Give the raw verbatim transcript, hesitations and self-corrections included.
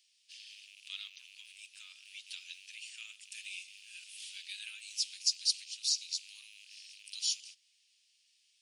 pana plukovníka Víta Hendricha, který v Generální inspekci bezpečnostních sborů dosud